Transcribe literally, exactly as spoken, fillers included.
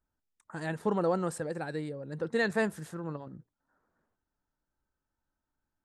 يعني فورمولا واحد والسباقات العاديه، ولا انت قلت لي انا فاهم في الفورمولا واحد؟